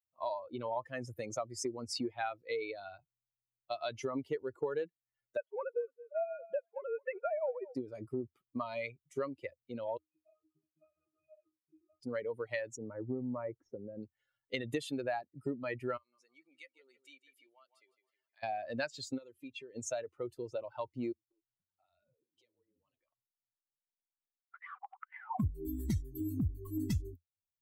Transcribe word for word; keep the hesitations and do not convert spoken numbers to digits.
all, you know, all kinds of things. Obviously, once you have a uh, a drum kit recorded, that's one of the uh, that's one of the things I always do is I group my drum kit. You know, I'll and write overheads and my room mics, and then in addition to that, group my drums. And you can get really deep if you want to, uh, and that's just another feature inside of Pro Tools that'll help you uh, get where you want to go.